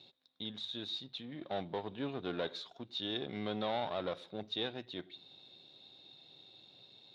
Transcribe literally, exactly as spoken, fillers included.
Il se situe en bordure de l'axe routier menant à la frontière Éthiopie.